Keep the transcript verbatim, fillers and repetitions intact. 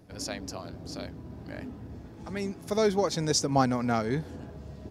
at the same time. So, yeah. I mean, for those watching this that might not know,